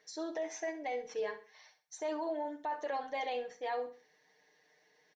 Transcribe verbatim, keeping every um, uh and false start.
su descendencia según un patrón de herencia autosómico.